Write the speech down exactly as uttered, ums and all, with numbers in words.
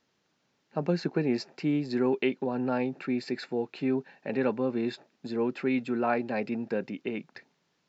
Number sequence IS T Zero eight one nine three six four Q and Date of birth IS Zero three July nineteen thirty eight